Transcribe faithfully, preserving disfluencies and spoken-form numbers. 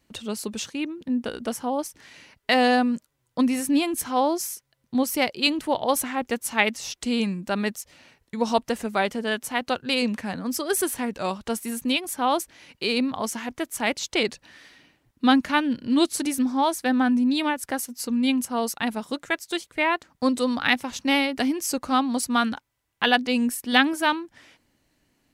hat das so beschrieben, in das Haus. Ähm, und dieses Nirgendshaus muss ja irgendwo außerhalb der Zeit stehen, damit überhaupt der Verwalter der Zeit dort leben kann. Und so ist es halt auch, dass dieses Nirgendshaus eben außerhalb der Zeit steht. Man kann nur zu diesem Haus, wenn man die Niemalsgasse zum Nirgendshaus einfach rückwärts durchquert. Und um einfach schnell dahin zu kommen, muss man allerdings langsam